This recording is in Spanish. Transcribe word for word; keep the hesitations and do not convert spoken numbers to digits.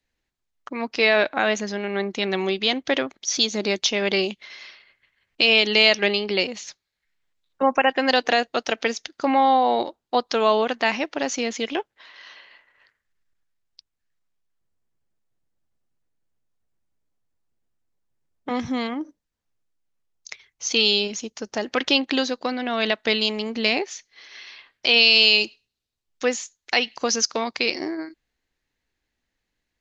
Como que a, a veces uno no entiende muy bien, pero sí sería chévere eh, leerlo en inglés, como para tener otra, otra perspe- como otro abordaje, por así decirlo. Ujú. Sí, sí, total, porque incluso cuando uno ve la peli en inglés, eh, pues hay cosas como que, ah,